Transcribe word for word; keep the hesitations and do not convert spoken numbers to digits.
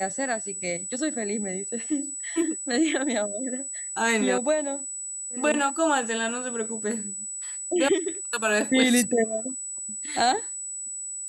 hacer, así que yo soy feliz, me dice. Me dijo mi abuela. Ay, Y yo, no. bueno, mm, Bueno, cómatela, no te preocupes. Dejo para sí, después. literal. ¿Ah?